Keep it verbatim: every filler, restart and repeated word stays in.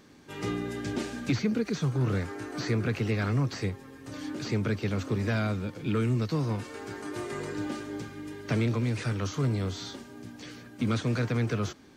Y siempre que eso ocurre, siempre que llega la noche, siempre que la oscuridad lo inunda todo, también comienzan los sueños, y más concretamente los